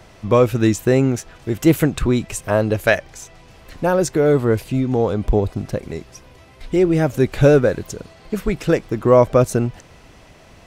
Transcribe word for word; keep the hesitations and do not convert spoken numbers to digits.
both of these things with different tweaks and effects. Now let's go over a few more important techniques. Here we have the curve editor. If we click the graph button,